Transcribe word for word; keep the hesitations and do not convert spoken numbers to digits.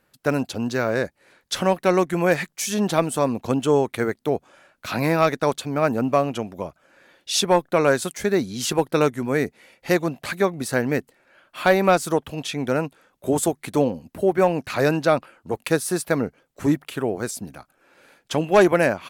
있다는 전제하에 천억 달러 규모의 핵 추진 잠수함 건조 계획도 강행하겠다고 천명한 연방정부가 십억 달러에서 최대 이십억 달러 규모의 해군 타격 미사일 및 하이마스로 통칭되는 고속기동 포병 다연장 로켓 시스템을 구입키로 했습니다. 정부가 이번에